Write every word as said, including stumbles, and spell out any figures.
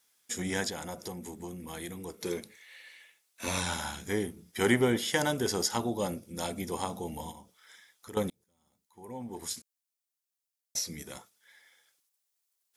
주의하지 않았던 부분, 막 이런 것들, 아, 그 별의별 희한한 데서 사고가 나기도 하고, 뭐, 그러니까, 그런 부분 같습니다.